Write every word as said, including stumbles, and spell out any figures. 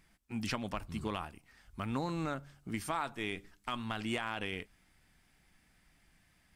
diciamo particolari, mm. ma non vi fate ammaliare